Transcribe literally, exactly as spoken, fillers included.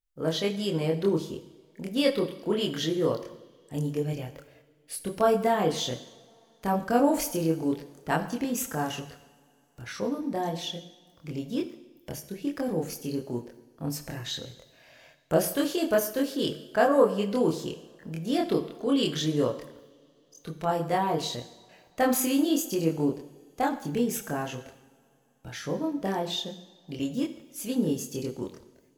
«Лошадиные духи, где тут Кулик живет?» Они говорят: «Ступай дальше, там коров стерегут, там тебе и скажут». Пошел он дальше, глядит, пастухи коров стерегут. Он спрашивает: «Пастухи, пастухи, коровьи духи, где тут Кулик живет?» «Ступай дальше, там свиней стерегут, там тебе и скажут». Пошел он дальше, глядит, свиней стерегут.